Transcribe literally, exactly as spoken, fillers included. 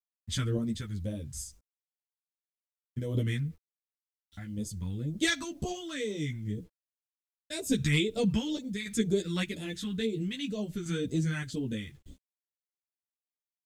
each other on each other's beds. You know what I mean? I miss bowling. Yeah, go bowling. That's a date. A bowling date's a good, like an actual date. Mini golf is a is an actual date.